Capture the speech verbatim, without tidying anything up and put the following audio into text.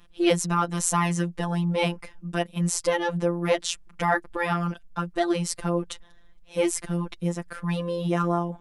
He is about the size of Billy Mink, but instead of the rich dark brown of Billy's coat, his coat is a creamy yellow.